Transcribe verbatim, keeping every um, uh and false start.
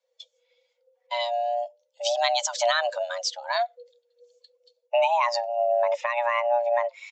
Ähm, wie man jetzt auf den Namen kommt, meinst du, oder? Nee, also meine Frage war ja nur, wie man